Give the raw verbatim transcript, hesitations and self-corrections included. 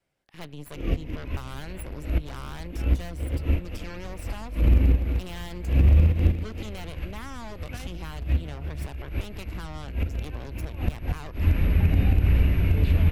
had these like deeper bonds that was beyond just material stuff. And looking at it now that she had, you know, her separate bank account, was able to get out